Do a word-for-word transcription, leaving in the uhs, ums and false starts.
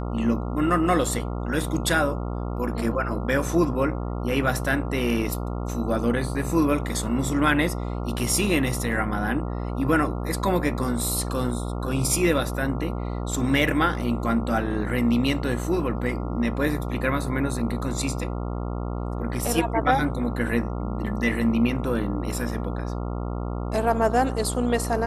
y lo, no, no lo sé, lo he escuchado porque, bueno, veo fútbol y hay bastantes jugadores de fútbol que son musulmanes y que siguen este Ramadán, y bueno, es como que con, con, coincide bastante su merma en cuanto al rendimiento de fútbol. ¿Me puedes explicar más o menos en qué consiste? Porque siempre bajan como que re, de rendimiento en esas épocas. El Ramadán es un mes al